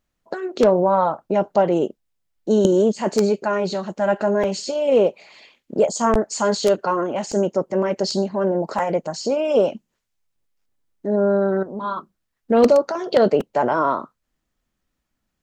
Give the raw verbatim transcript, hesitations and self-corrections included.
環境はやっぱりいい？はちじかん以上働かないし、いや、さんさんしゅうかん休み取って毎年日本にも帰れたし、うーん、まあ、労働環境で言ったら